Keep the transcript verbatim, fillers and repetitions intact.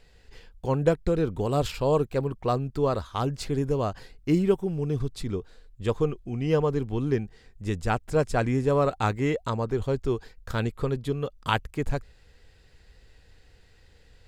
কন্ডাক্টরের গলার স্বর কেমন ক্লান্ত আর হাল ছেড়ে দেওয়া এইরকম মনে হচ্ছিল যখন উনি আমাদের বললেন যে যাত্রা চালিয়ে যাওয়ার আগে আমাদের হয়তো খানিকক্ষণের জন্য আটকে থাক।